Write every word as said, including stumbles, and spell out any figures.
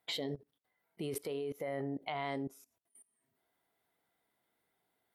these days, and and